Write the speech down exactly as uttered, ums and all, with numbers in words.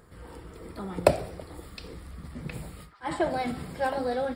Don't mind me. I should win because I'm a little